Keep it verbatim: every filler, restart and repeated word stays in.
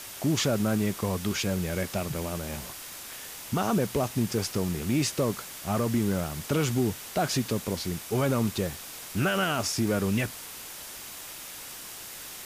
kúšať na niekoho duševne retardovaného. Máme platný cestovný lístok a robíme vám tržbu, tak si to prosím uvedomte. Na nás si veru ne...